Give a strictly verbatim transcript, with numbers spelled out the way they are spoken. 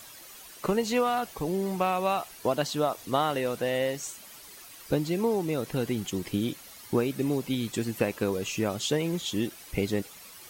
こんにちは、こんばんは，私はマリオです。本节目没有特定主题，唯一的目的就是在各位需要声音时陪着你。